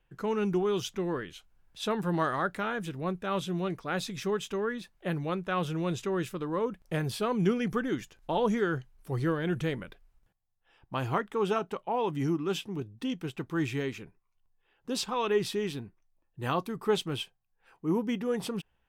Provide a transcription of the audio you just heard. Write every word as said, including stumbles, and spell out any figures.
Conan Doyle stories, some from our archives at one thousand one Classic Short Stories and one thousand one Stories for the Road, and some newly produced, all here for your entertainment. My heart goes out to all of you who listen with deepest appreciation. This holiday season, now through Christmas, we will be doing some